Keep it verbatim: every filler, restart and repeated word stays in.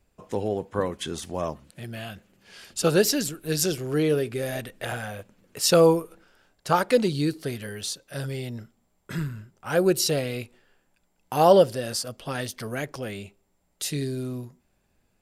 the whole approach as well. Amen. So this is this is really good. Uh, so talking to youth leaders, I mean, I would say all of this applies directly to